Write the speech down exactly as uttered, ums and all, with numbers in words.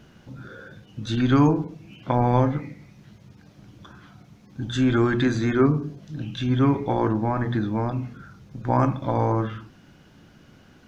zero or zero, it is zero, zero or one, it is one, one or